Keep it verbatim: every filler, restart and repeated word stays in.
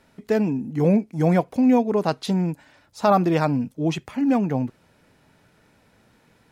그땐 용, 용역 폭력으로 다친 사람들이 한 오십팔 명 정도.